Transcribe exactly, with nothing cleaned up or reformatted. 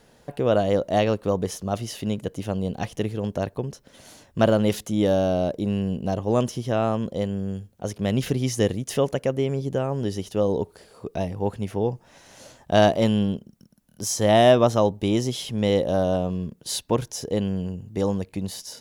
Wat hij eigenlijk wel best maf is, vind ik, dat hij van die achtergrond daar komt. Maar dan heeft hij uh, in, naar Holland gegaan en, als ik mij niet vergis, de Rietveld Academie gedaan. Dus echt wel ook uh, hoog niveau. Uh, en zij was al bezig met uh, sport en beeldende kunst.